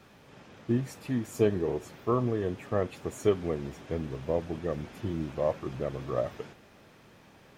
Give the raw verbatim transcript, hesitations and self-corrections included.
These two singles firmly entrenched the siblings in the bubblegum teen bopper demographic.